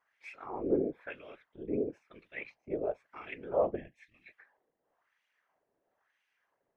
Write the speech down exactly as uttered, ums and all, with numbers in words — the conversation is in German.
Samen verläuft links und rechts jeweils ein Haarwurzelsweg.